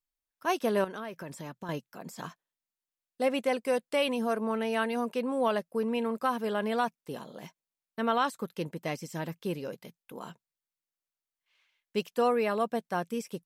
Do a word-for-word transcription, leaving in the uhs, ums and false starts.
Kaikelle on aikansa ja paikkansa. Levitelkööt teinihormonejaan johonkin muualle kuin minun kahvilani lattialle. Nämä laskutkin pitäisi saada kirjoitettua. Victoria lopettaa tiski